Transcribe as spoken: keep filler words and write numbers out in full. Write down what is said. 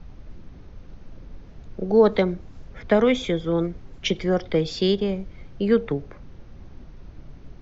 готэм второй сезон четвертая серия ютуб